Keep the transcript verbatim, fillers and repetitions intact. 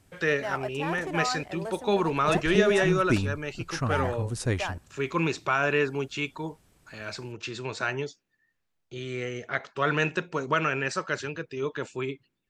A mí me, me sentí un poco abrumado. Yo ya había ido a la Ciudad de México, pero fui con mis padres muy chico, eh, hace muchísimos años. Y eh, actualmente, pues bueno, en esa ocasión que te digo que fui,